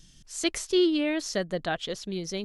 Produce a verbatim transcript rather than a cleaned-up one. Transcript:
Sixty years, said the Duchess, musing.